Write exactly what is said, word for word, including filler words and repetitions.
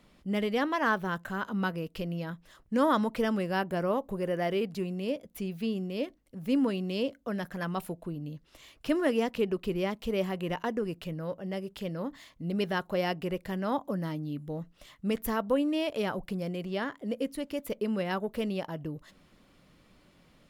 na rĩrĩa marathaka magekenia. No wamũkĩre mwĩgangaro kũgerera rĩndiũ-inĩ, tivi-inĩ, thimũ-inĩ ona kana mabuku-inĩ. Kĩmwe gĩa kĩndũ kĩrĩa kĩrehagĩra andũ gĩkeno na gĩkeno nĩ mĩthako ya ngerekano ona nyĩmbo. Mĩtambo-inĩ ya ũkinyanĩria nĩ ĩtuĩkĩte ĩmwe ya gũkenia andũ.